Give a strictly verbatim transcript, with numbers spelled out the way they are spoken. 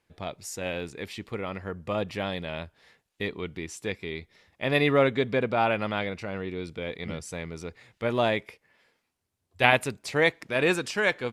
Pup says if she put it on her vagina, it would be sticky. And then he wrote a good bit about it, and I'm not going to try and redo his bit, you know, mm. same as a, but like, that's a trick. That is a trick of